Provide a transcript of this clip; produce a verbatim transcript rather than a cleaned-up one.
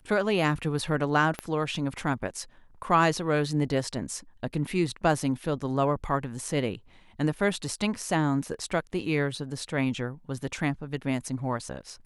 Shortly after was heard a loud flourishing of trumpets. Cries arose in the distance. A confused buzzing filled the lower part of the city, and the first distinct sounds that struck the ears of the stranger was the tramp of advancing horses.